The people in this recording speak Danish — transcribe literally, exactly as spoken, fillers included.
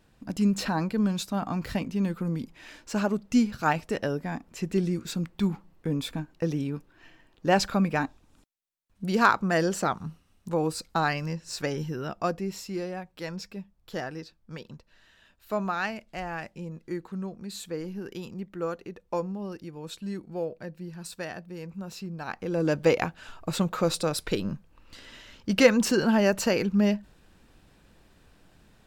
og dine tankemønstre omkring din økonomi, så har du direkte adgang til det liv, som du ønsker at leve. Lad os komme i gang. Vi har dem alle sammen, vores egne svagheder, og det siger jeg ganske kærligt ment. For mig er en økonomisk svaghed egentlig blot et område i vores liv, hvor at vi har svært ved enten at sige nej eller lade være, og som koster os penge. Igennem tiden har jeg talt med